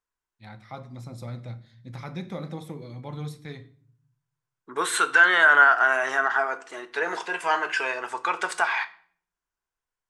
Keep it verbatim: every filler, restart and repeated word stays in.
يعني تحدد مثلا سؤال، انت انت حددت ولا انت بس برضه لسه ايه؟ بص صدقني انا انا يعني انا حابب يعني الطريقه مختلفه عنك شويه. انا فكرت افتح